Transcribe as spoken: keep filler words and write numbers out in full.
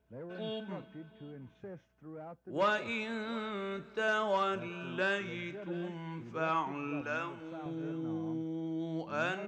وإن توليتم فاعلموا أن